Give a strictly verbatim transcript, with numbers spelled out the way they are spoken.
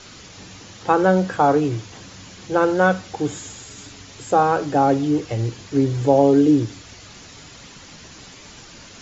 Panang Curry, Nanakusa Gayu and Ravioli.